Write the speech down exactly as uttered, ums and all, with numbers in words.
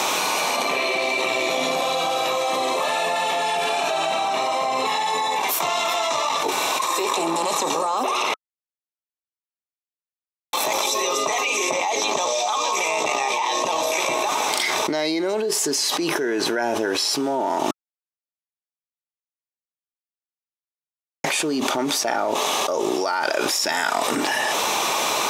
fifteen minutes of rock. Now you notice the speaker is rather small. It actually pumps out a lot of sound.